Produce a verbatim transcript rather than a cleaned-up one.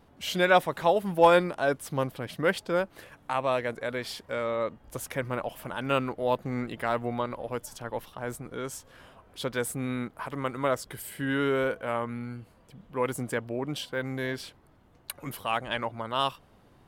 schneller verkaufen wollen, als man vielleicht möchte. Aber ganz ehrlich, äh, das kennt man auch von anderen Orten, egal wo man auch heutzutage auf Reisen ist. Stattdessen hatte man immer das Gefühl, ähm, die Leute sind sehr bodenständig und fragen einen auch mal nach,